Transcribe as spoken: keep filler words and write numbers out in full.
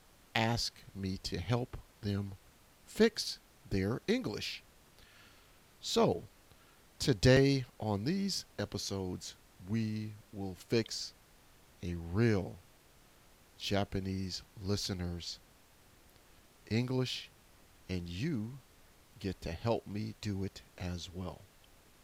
ask me to help them fix their English. So today on these episodes, we will fix a real Japanese listener's English, and you get to help me do it as well.